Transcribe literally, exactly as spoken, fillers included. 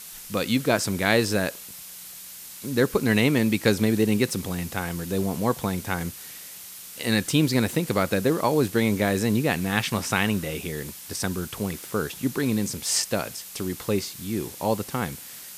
But you've got some guys that they're putting their name in because maybe they didn't get some playing time or they want more playing time. And a team's going to think about that. They're always bringing guys in. You got National Signing Day here in December twenty-first. You're bringing in some studs to replace you all the time.